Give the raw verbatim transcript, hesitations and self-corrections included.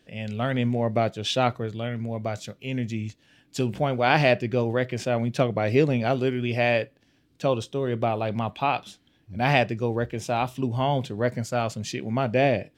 and learning more about your chakras, learning more about your energies, to the point where I had to go reconcile. When you talk about healing, I literally had told a story about like my pops, and I had to go reconcile. I flew home to reconcile some shit with my dad.